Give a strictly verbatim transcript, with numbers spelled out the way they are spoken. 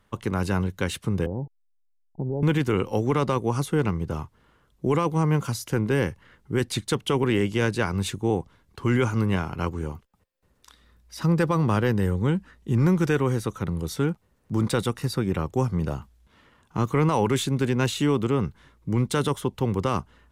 밖에 나지 않을까 싶은데요. 며느리들 억울하다고 하소연합니다. 오라고 하면 갔을 텐데 왜 직접적으로 얘기하지 않으시고 돌려 하느냐라고요. 상대방 말의 내용을 있는 그대로 해석하는 것을 문자적 해석이라고 합니다. 아, 그러나 어르신들이나 씨이오들은 문자적 소통보다